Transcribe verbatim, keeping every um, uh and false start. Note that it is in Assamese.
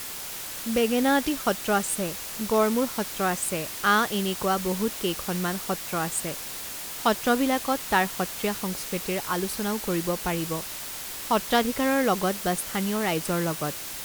বেঙেনাআটী সত্ৰ আছে, গড়মূৰ সত্ৰ আছে আ এনেকুৱা বহুত কেইখনমান সত্ৰ আছে সত্ৰবিলাকত তাৰ সত্ৰীয়া সংস্কৃতিৰ আলোচনাও কৰিব পাৰিব সত্ৰাধিকাৰৰ লগত বা স্থানীয় ৰাইজৰ লগত